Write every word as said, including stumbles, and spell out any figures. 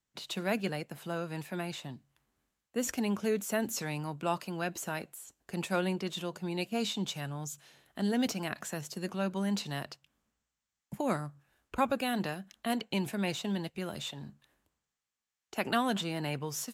to regulate the flow of information. This can include censoring or blocking websites, controlling digital communication channels, and limiting access to the global internet. four. Propaganda and information manipulation. Technology enables